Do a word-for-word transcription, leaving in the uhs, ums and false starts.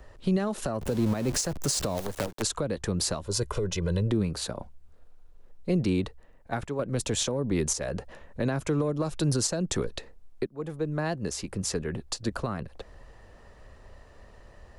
He now felt that he might accept the stall without discredit to himself as a clergyman in doing so. Indeed, after what Mister Sorby had said, and after Lord Lufton's assent to it, it would have been madness, he considered, to decline it.